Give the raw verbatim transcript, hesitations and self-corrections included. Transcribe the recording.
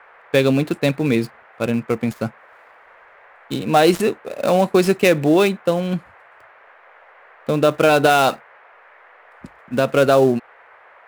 pega muito tempo mesmo, parando pra pensar. E, mas é uma coisa que é boa, então... Então dá pra dar... Dá pra dar o...